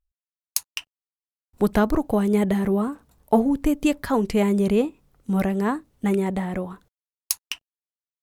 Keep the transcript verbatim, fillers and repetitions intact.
Mũtambũrũko wa Nyandarua ũhutĩtie kauntĩ ya Nyeri, Murang'a na Nyandarua.